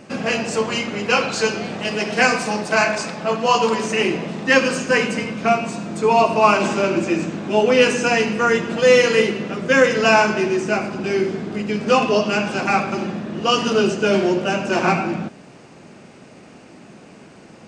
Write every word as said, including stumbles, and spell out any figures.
Hence a weak reduction in the council tax, and what do we see? Devastating cuts to our fire services. Well, we are saying very clearly and very loudly this afternoon, we do not want that to happen. Londoners don't want that to happen.